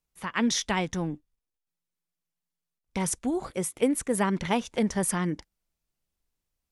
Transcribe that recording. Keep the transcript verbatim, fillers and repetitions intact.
Veranstaltung. Das Buch ist insgesamt recht interessant.